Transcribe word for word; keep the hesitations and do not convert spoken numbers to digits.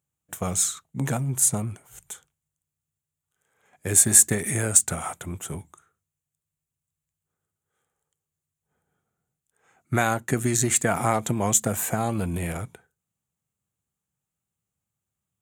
etwas ganz sanft. Es ist der erste Atemzug. Merke, wie sich der Atem aus der Ferne nähert.